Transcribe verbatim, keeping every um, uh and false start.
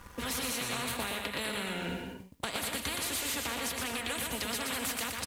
Præcis, jeg var fra, øhm, og efter det, så synes jeg bare, det springer i luften. Det var som, han skabte